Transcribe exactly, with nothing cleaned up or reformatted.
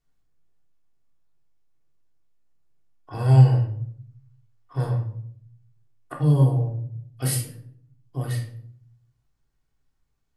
哦，哦，哦，哦，是哦，是